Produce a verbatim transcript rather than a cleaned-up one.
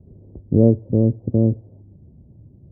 Раз, раз, раз.